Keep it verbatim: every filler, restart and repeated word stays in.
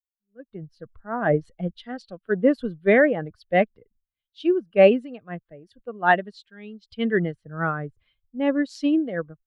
He looked in surprise at Chastel, for this was very unexpected. She was gazing at my face with the light of a strange tenderness in her eyes, never seen there before.